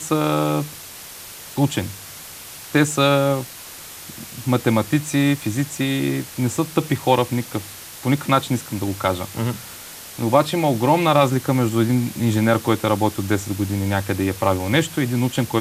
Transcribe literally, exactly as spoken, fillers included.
са учени. Те са математици, физици, не са тъпи хора в никакъв, по никакъв начин искам да го кажа. Mm-hmm. Но обаче има огромна разлика между един инженер, който е работил десет години някъде и е правил нещо, и един учен, който